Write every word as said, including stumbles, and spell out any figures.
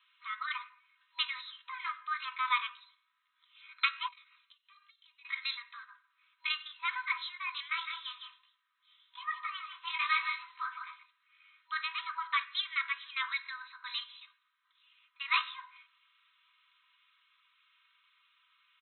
laboran, pero isto non pode acabar aquí. A netos estanme que perdelo todo. Precisamos a axuda de máis xente. Que vos parece se gravamos un podcast? Podemelo compartir na página web do vosso colexio. Debaixo